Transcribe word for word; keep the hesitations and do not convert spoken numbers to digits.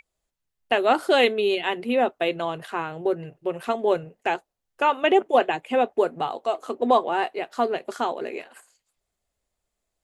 แต่ก็เคยมีอันที่แบบไปนอนค้างบนบนข้างบนแต่ก็ไม่ได้ปวดหนักแค่แบบปวดเบาก็เขาก็บอกว่าอยากเข้าไหนก็เข้าอะไรอย่างเงี้ย